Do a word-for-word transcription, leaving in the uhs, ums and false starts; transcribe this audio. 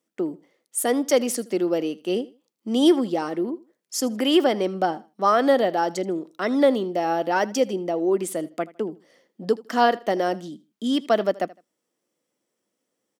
ಸಂಚರಿಸುತ್ತಿರುವ ರೇಖೆ. ನೀವು ಯಾರು? ಸುಗ್ರೀವನೆಂಬ ವಾನರ ರಾಜನು ಅಣ್ಣನಿಂದ ರಾಜ್ಯದಿಂದ ಓಡಿಸಲ್ಪಟ್ಟು ದುಃಖಾರ್ತನಾಗಿ ಈ ಪರ್ವತ